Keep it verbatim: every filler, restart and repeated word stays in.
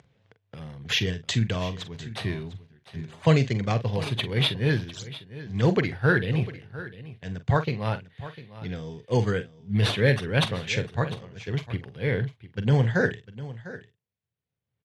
Um, she had two dogs with her too. And the funny thing about the whole situation is, is nobody heard anything. And the parking lot, you know, over at Mister Ed's, the restaurant, shut the parking lot, but there was people there, but no one heard it. But no one heard it.